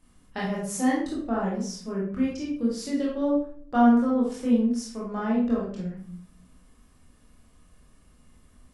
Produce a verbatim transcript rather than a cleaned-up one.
I had sent to Paris for a pretty considerable bundle of things for my daughter.